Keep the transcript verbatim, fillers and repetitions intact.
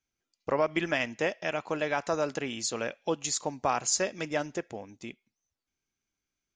Probabilmente era collegata ad altre isole, oggi scomparse, mediante ponti.